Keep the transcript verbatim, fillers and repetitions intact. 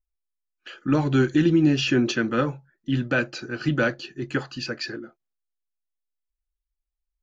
Lors de Elimination Chamber, ils battent Ryback et Curtis Axel.